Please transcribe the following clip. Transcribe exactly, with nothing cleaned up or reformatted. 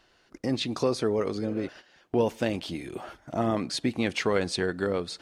inching closer to what it was going to be. Well, thank you. Um, speaking of Troy and Sierra Groves,